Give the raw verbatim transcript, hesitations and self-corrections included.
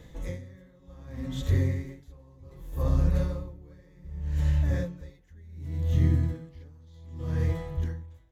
Airlines take all the fun away, and they treat you just like dirt.